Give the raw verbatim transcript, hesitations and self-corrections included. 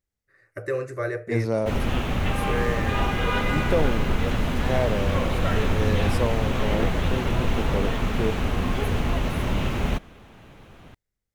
Até onde vale a pena. Exato. Isso é Então, cara, é, é só uma uma outra pergunta, cara, porque